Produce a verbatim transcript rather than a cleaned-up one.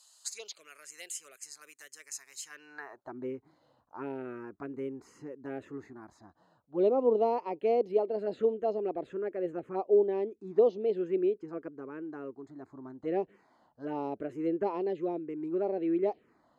Qüestions com la residència o l'accés a l'habitatge que segueixen també eh, pendents de solucionar-se. Volem abordar aquests i altres assumptes amb la persona que des de fa un any i dos mesos i mig és al capdavant del Consell de Formentera, la presidenta Anna Joan. Benvinguda a Ràdio Illa.